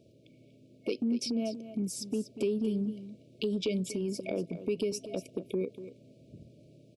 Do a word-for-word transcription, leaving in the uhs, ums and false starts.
The internet and speed dating agencies are the biggest of the group.